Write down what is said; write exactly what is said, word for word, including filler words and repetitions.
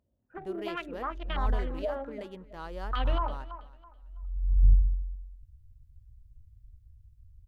துர்ரேஸ்வர் model Riya பிள்ளையின் தாயார் ஆவார்.